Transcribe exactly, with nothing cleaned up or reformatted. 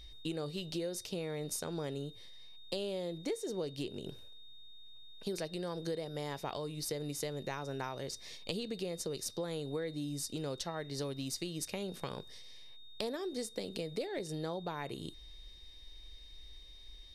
You know, he gives Karen some money, and this is what get me. He was like, you know, I'm good at math. I owe you seventy-seven thousand dollars. And he began to explain where these, you know, charges or these fees came from. And I'm just thinking, there is nobody